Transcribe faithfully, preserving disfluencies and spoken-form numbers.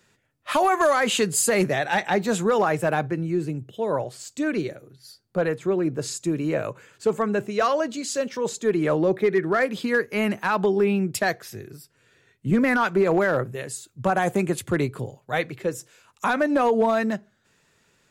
However, I should say that. I, I just realized that I've been using plural studios, but it's really the studio. So from the Theology Central studio located right here in Abilene, Texas, you may not be aware of this, but I think it's pretty cool, right? Because I'm a no one.